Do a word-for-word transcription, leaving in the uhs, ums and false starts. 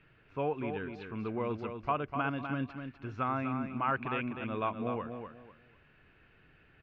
thought leaders from the worlds of product management, design, marketing, and a lot more.